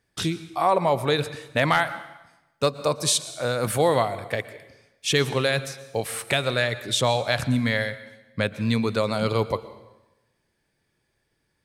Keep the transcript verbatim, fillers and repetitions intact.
Allemaal volledig. Nee, maar dat, dat is uh, een voorwaarde. Kijk, Chevrolet of Cadillac zal echt niet meer met een nieuw model naar Europa